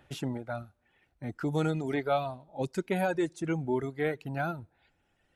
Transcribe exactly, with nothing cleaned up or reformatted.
십니다. 그분은 우리가 어떻게 해야 될지를 모르게 그냥